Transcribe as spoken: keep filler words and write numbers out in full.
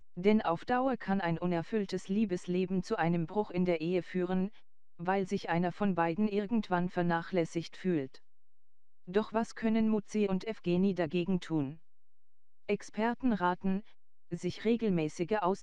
denn auf Dauer kann ein unerfülltes Liebesleben zu einem Bruch in der Ehe führen, weil sich einer von beiden irgendwann vernachlässigt fühlt. Doch was können Mutsi und Evgeni dagegen tun? Experten raten, sich regelmäßige Auszeiten